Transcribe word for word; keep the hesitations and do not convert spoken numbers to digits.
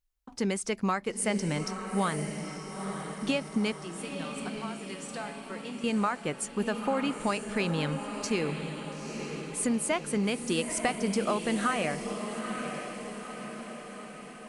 Optimistic market sentiment, one. Gift Nifty signals a positive start for Indian markets with a forty point premium, two. Sensex and Nifty expected to open higher.